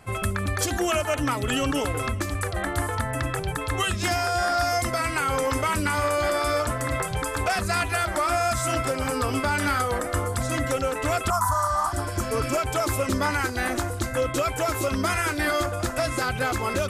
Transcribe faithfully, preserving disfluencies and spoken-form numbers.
Chukula but Mauri Yondo. Banao, banao. Bazada boss, Sunkono, banao. Sunkono, Toto, Toto from Banane, Toto from Banane. Bazada Bondo